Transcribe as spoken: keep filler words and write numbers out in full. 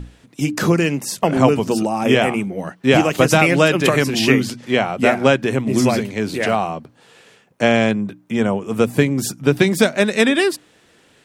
he couldn't oh, help live the lie yeah. anymore. Yeah, he, like, but that led to him losing. Yeah, that yeah. led to him He's losing like, his yeah. job. And you know the things, the things that, and, and it is.